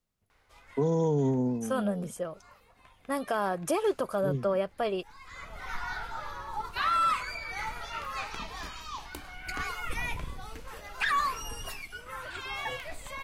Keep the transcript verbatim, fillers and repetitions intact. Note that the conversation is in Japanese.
うん。そうなんですよ。なんか、ジェルとかだと、やっぱり、